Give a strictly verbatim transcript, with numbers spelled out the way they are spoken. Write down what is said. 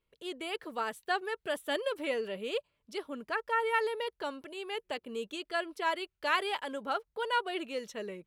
ई देखि वास्तवमे प्रसन्न भेल रही जे हुनका कार्यालयमे कम्पनीमे तकनीकी कर्मचारीक कार्य अनुभव कोना बढ़ि गेल छलैक।